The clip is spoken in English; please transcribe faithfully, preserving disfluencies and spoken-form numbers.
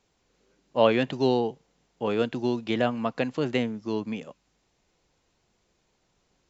or you want to go or you want to go Geylang makan first then we go meet